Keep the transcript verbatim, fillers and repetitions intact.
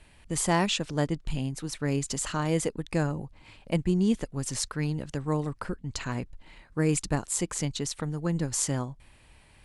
The sash of leaded panes was raised as high as it would go, and beneath it was a screen of the roller curtain type, raised about six inches from the window sill.